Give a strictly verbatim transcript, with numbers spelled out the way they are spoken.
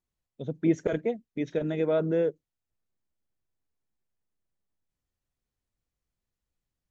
उसे पीस करके, पीस करने के बाद